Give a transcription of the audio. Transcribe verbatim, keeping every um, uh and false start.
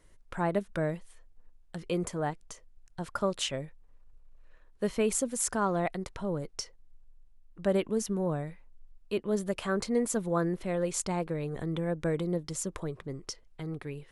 pride of birth, of intellect, of culture, the face of a scholar and poet. But it was more. It was the countenance of one fairly staggering under a burden of disappointment and grief.